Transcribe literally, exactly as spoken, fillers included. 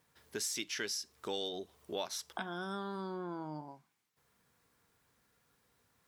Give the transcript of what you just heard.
the citrus gall wasp. Oh.